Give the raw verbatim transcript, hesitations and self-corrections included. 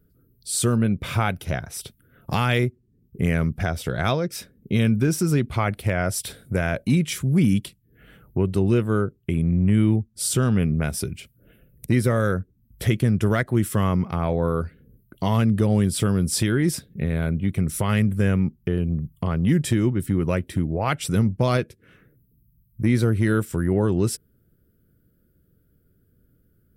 Sermon Podcast. I am Pastor Alex, and this is a podcast that each week will deliver a new sermon message. These are taken directly from our ongoing sermon series, and you can find them in on YouTube if you would like to watch them, but these are here for your listen.